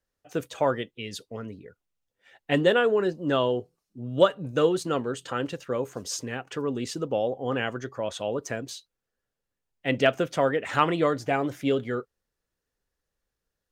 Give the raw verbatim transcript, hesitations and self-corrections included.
of target is on the year. And then I want to know what those numbers, time to throw from snap to release of the ball on average across all attempts, and depth of target, how many yards down the field you're